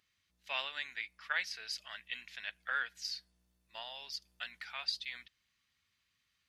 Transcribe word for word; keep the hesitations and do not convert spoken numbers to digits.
Following the "Crisis on Infinite Earths", Mal's uncostumed